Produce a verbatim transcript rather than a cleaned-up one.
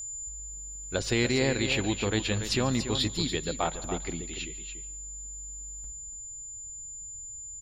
La serie ha ricevuto recensioni positive da parte dei critici.